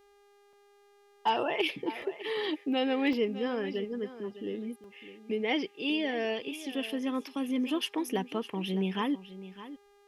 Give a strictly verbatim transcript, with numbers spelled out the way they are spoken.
Ah ouais, ah ouais. Non, non, moi j'aime bien, euh, j'aime bien mettre dans playlist ménage. Et, euh, et si je dois choisir un troisième genre, je pense la pop en général.